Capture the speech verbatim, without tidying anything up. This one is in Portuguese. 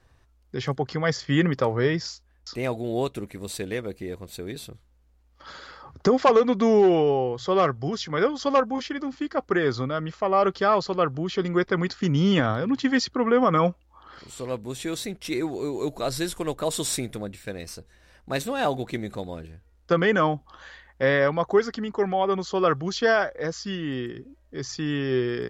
deixar um pouquinho mais firme, talvez. Tem algum outro que você lembra que aconteceu isso? Estão falando do Solar Boost, mas o Solar Boost ele não fica preso, né? Me falaram que ah, o Solar Boost a lingueta é muito fininha. Eu não tive esse problema, não. O Solar Boost eu senti, eu, eu, eu, às vezes quando eu calço eu sinto uma diferença, mas não é algo que me incomode. Também não. É, uma coisa que me incomoda no Solar Boost é esse, esse,